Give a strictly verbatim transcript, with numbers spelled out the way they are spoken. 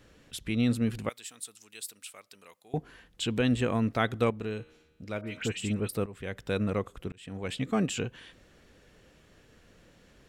z pieniędzmi w dwa tysiące dwudziestym czwartym roku. Czy będzie on tak dobry dla większości inwestorów jak ten rok, który się właśnie kończy?